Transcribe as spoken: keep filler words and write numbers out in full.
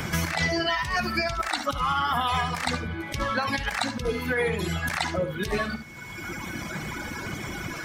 Life goes on long after the trail of living.